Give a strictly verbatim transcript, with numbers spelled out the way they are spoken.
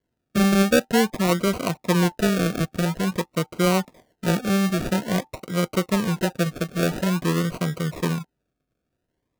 Immediately charges of committing and attempting to procure an indecent act were taken into consideration during sentencing.